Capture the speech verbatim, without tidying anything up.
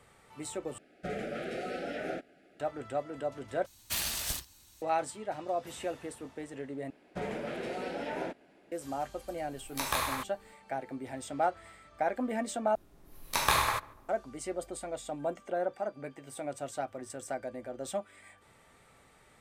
विश्वको W W W dot ORG र हाम्रो official Facebook page radio बिहानी page मार्फत पनि यहाँले सुन्न सक्नुहुन्छ कार्यक्रम बिहानी संवाद। कार्यक्रम बिहानी संवाद फरक विषयवस्तुसँग सम्बन्धित रहेर फरक व्यक्तित्वसँग चर्चा परिचर्चा गर्ने गर्दछौँ।